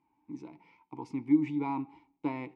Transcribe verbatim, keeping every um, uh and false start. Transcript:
A vlastně využívám té